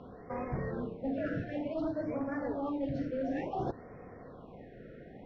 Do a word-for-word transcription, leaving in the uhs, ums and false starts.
Porque a igreja transformada no homem de Deus.